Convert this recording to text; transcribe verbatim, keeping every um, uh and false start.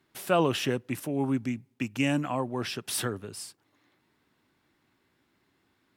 fellowship before we be, begin our worship service.